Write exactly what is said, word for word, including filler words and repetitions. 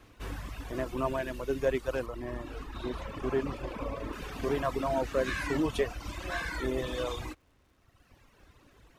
એને ગુનામાં એને મદદગારી કરેલ અને જે ચોરીનું ચોરીના ગુનામાં ઉપર શું છે એ